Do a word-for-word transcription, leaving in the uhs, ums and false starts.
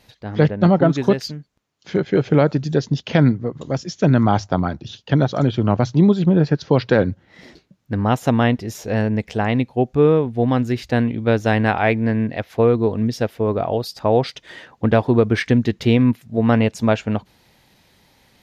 Da haben Vielleicht wir dann nochmal ganz gesessen. kurz für, für, für Leute, die das nicht kennen. Was ist denn eine Mastermind? Ich kenne das auch nicht so genau. Was, wie muss ich mir das jetzt vorstellen? Eine Mastermind ist äh, eine kleine Gruppe, wo man sich dann über seine eigenen Erfolge und Misserfolge austauscht und auch über bestimmte Themen, wo man jetzt zum Beispiel noch